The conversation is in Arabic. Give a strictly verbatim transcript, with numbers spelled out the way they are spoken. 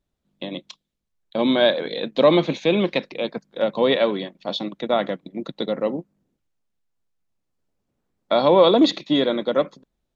يعني هم الدراما في الفيلم كانت كانت قويه قوي يعني، فعشان كده عجبني، ممكن تجربه. آه، هو والله مش كتير، انا جربت